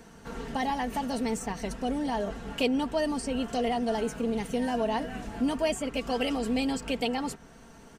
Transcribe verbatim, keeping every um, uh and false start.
Para lanzar dos mensajes. Por un lado, que no podemos seguir tolerando la discriminación laboral. No puede ser que cobremos menos, que tengamos